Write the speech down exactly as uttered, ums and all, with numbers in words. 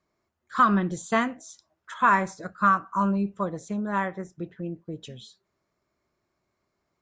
Common Sense tries to account only for the similarities between creatures.